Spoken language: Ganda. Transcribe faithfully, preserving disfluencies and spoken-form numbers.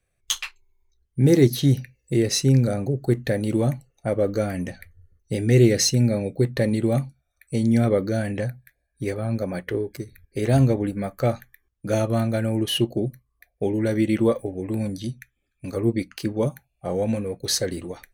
Mmere ki eyasinganga okwettanirwa Abaganda? Emmere eyasinganga okwettanirwa ennyo Abaganda yabanga matooke, era nga buli maka gaabanga n'olusuku olulabirirwa obulungi nga lubikkibwa awamu n'okusalirwa.